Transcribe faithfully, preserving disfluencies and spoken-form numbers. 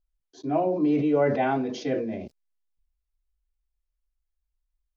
Snow meteor down the chimney.